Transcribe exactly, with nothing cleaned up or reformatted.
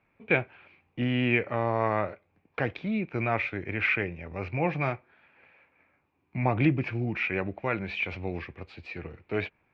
И а, какие-то наши решения, возможно, могли быть лучше. Я буквально сейчас Волжу процитирую. То есть